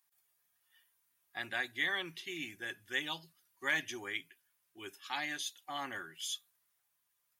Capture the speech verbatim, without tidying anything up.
And I guarantee that they'll graduate with highest honors.